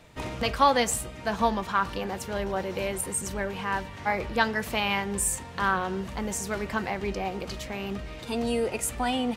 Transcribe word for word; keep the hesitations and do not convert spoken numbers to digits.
They call this the home of hockey, and that's really what it is. This is where we have our younger fans, um, and this is where we come every day and get to train. Can you explain